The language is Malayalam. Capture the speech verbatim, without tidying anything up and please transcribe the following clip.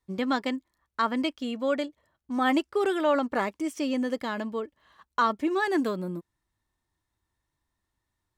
എൻറെ മകൻ അവൻറെ കീബോർഡിൽ മണിക്കൂറുകളോളം പ്രാക്ടീസ് ചെയ്യുന്നത് കാണുമ്പോൾ അഭിമാനം തോന്നുന്നു.